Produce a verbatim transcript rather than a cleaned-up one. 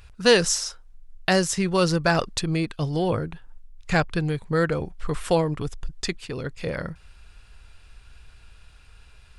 This, as he was about to meet a lord, Captain McMurdo performed with particular care.